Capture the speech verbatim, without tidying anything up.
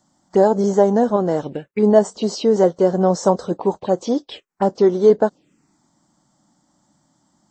Designer en herbe, une astucieuse alternance entre cours pratiques, ateliers par